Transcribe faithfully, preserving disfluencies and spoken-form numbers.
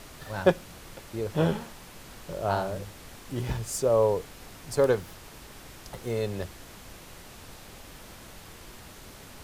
Wow, beautiful. uh, um, yeah, so sort of in